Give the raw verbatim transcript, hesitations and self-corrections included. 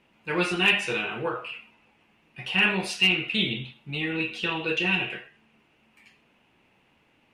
There was an accident at work. A camel stampede nearly killed a janitor.